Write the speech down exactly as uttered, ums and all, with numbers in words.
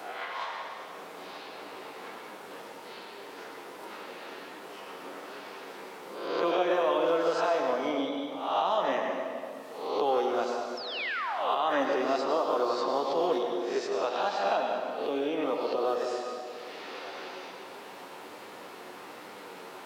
教会ではお祈りの最後にアーメンと言います。アーメンと言いますのはこれはその通りですが、確かにという意味の言葉です。